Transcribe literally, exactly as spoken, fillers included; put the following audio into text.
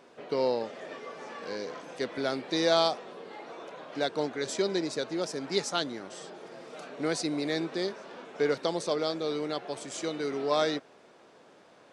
Eh, que plantea la concreción de iniciativas en diez años. No es inminente, pero estamos hablando de una posición de Uruguay